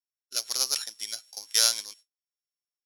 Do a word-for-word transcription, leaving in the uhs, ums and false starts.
Las fuerzas argentinas confiaban en un